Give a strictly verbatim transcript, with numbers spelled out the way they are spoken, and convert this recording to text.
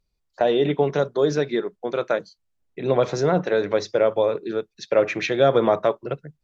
Tá ele contra dois zagueiros, contra-ataque. Ele não vai fazer nada, tá ligado? Ele vai esperar a bola, ele vai esperar o time chegar, vai matar o contra-ataque.